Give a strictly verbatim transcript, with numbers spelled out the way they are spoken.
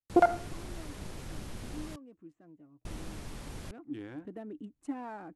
한 명의 불상자가 예. 그다음에 이 차